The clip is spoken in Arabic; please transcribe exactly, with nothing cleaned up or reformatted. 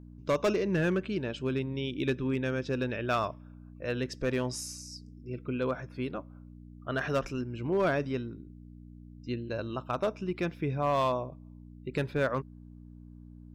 الداتا لانها ما كايناش. ولاني الا دوينا مثلا على الاكسبيريونس ديال كل واحد فينا، انا حضرت المجموعه ديال ديال اللقطات اللي كان فيها اللي كان فيها